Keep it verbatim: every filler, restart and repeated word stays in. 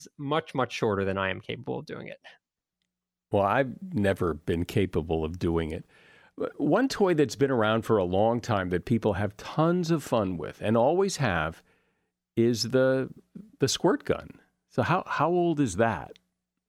much, much shorter than I am capable of doing it. Well, I've never been capable of doing it. One toy that's been around for a long time that people have tons of fun with and always have is the the squirt gun. So how how old is that?